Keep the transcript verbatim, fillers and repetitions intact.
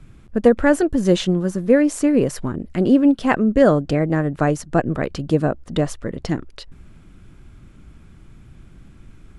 But their present position was a very serious one, and even Captain Bill dared not advise Button-Bright to give up the desperate attempt.